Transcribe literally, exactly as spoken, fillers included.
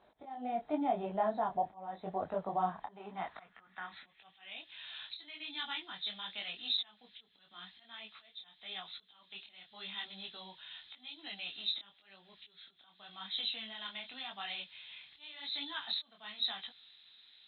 ပြန်လည်တည်ငြိမ်ရေးလမ်းစာပေါ်ပေါ်လာစေဖို့အတွက်ကပါအလေးနဲ့တိုက်တွန်းတောင်းဆိုထားပါတယ်။စနေနေ့ညပိုင်းမှာကျင်းပခဲ့တဲ့ Easter ဝတ်ပြုပွဲမှာနှစ်နာရီခွဲကြာတက်ရောက်ဆုတောင်းပေးခဲ့တဲ့ပုပ်ရဟန်းမင်းကြီးကိုတနင်္ဂနွေနေ့ Easter ပွဲတော်ဝတ်ပြုဆုတောင်းပွဲမှာရှင်းရှင်းလင်းလင်းပဲတွေ့ရပါတယ်။ငယ်ရွယ်စဉ်ကအဆုတစ်ပိုင်းစာ